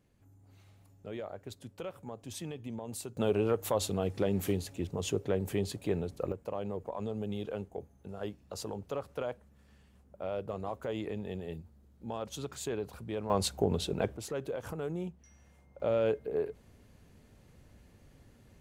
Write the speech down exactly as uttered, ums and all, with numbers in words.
Nou ja, ek is toe terug, maar toe sien ek die man sit nou redelijk vast in die klein venstertjies, maar so klein venstertjie, en hulle traai nou op 'n ander manier inkom. En hy, as hulle hom terugtrek, uh, dan hak hy in en en. Maar soos ek gesê, dit gebeur maar in sekondes, en ek besluit, ek gaan nou nie, uh, uh,